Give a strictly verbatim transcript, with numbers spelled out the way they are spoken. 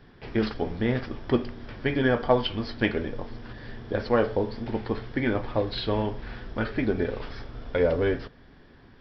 is for a man to put fingernail polish on his fingernails. That's right, folks. I'm going to put fingernail polish on my fingernails. Are y'all ready?